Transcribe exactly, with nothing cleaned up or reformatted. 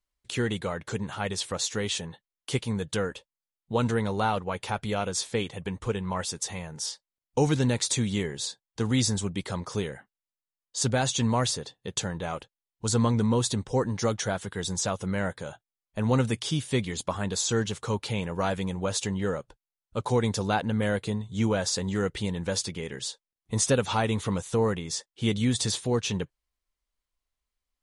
Security guard couldn't hide his frustration, kicking the dirt, wondering aloud why Capiata's fate had been put in Marcet's hands. Over the next two years, the reasons would become clear. Sebastian Marcet, it turned out, was among the most important drug traffickers in South America, and one of the key figures behind a surge of cocaine arriving in Western Europe, according to Latin American, U S, and European investigators. Instead of hiding from authorities, he had used his fortune to